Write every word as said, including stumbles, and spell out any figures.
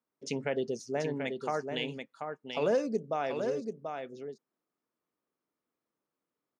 Credit is Lennon McCartney. Lennon McCartney. Hello, goodbye. Hello, goodbye. Was